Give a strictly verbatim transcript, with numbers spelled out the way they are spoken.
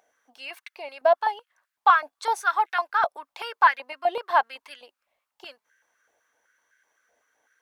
gift କିଣିବା ପାଇଁ ପାଞ୍ଚଶହ ଟଙ୍କା ଉଠେଇ ପାରିବି ବୋଲି ଭାବିଥିଲି, କିନ୍ତୁ